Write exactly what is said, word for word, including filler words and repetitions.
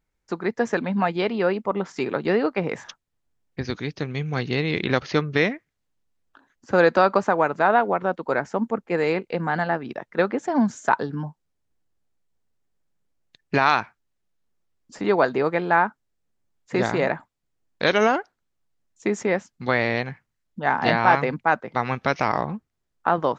Jesucristo es el mismo ayer y hoy y por los siglos. Yo digo que es esa. Jesucristo el mismo ayer y, y la opción B. Sobre toda cosa guardada, guarda tu corazón porque de él emana la vida. Creo que ese es un salmo. La A. Sí, yo igual digo que es la A. Sí, sí Ya. era. ¿Era la A? Sí, sí es. Bueno, Ya, empate, ya empate. vamos empatados. A dos.